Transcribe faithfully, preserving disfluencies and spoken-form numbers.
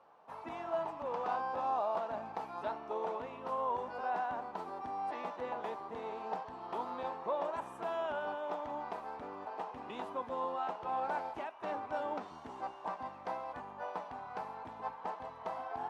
Se largou agora, já tô em outra. Te deletei do meu coração. Me escovou agora, quer perdão.